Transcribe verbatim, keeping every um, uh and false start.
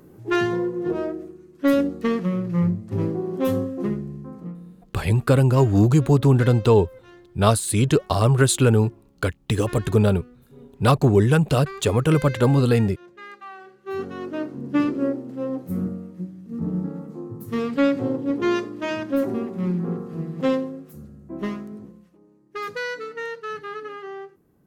భయంకరంగా ఊగిపోతూ ఉండడంతో నా సీటు ఆర్మ్రెస్ట్లను గట్టిగా పట్టుకున్నాను, నాకు ఒళ్ళంతా చెమటలు పట్టడం మొదలైంది.